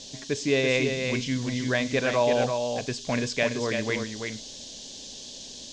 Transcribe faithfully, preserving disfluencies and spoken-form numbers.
the C A A? Would you would you rank it at all at this point of the schedule, or are you waiting?